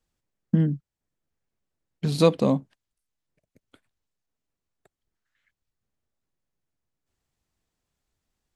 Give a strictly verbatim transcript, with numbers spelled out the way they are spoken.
مم. بالظبط اه.